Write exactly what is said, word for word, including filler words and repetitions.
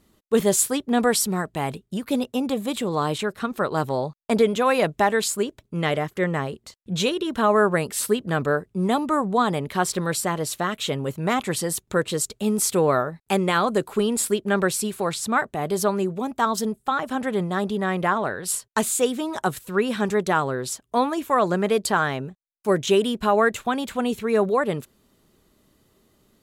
With a Sleep Number Smart Bed, you can individualize your comfort level and enjoy a better sleep night after night. J D Power ranks Sleep Number number one in customer satisfaction with mattresses purchased in-store. And now the Queen Sleep Number C four Smart Bed is only one thousand five hundred ninety-nine dollars, a saving of three hundred dollars, only for a limited time. For J D Power twenty twenty-three award information,